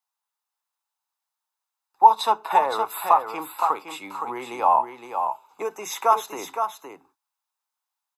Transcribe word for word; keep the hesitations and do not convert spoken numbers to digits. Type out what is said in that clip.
What a pair, what a of, pair fucking of fucking pricks you pricks really are. Really are. You're disgusting. You're disgusting.